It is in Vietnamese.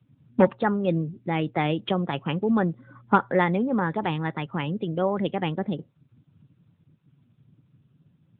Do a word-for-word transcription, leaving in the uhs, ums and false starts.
một trăm nghìn đài tệ trong tài khoản của mình. Hoặc là nếu như mà các bạn là tài khoản tiền đô thì các bạn có thể